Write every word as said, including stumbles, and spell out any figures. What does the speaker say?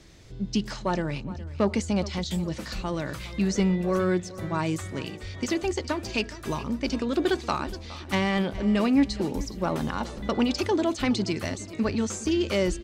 Decluttering, focusing attention with color, using words wisely. These are things that don't take long. They take a little bit of thought and knowing your tools well enough. But when you take a little time to do this, what you'll see is